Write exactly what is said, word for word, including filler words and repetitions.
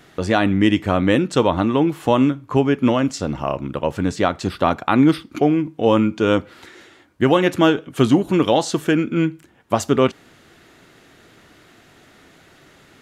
dass sie ein Medikament zur Behandlung von Covid neunzehn haben. Daraufhin ist die Aktie stark angesprungen und äh, wir wollen jetzt mal versuchen herauszufinden, was bedeutet